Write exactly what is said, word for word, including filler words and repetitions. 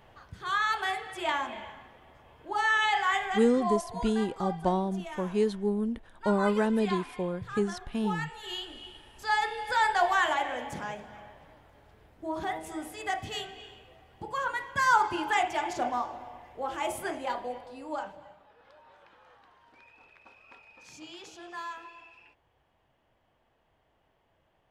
Will this be a balm for his wound or a remedy for his pain?